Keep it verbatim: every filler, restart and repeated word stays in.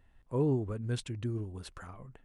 Oh, but Mister Doodle was proud.